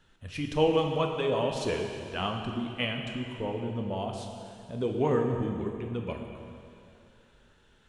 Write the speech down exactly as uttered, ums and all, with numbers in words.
And she told him what they all said, down to the ant who crawled in the moss and the worm who worked in the bark.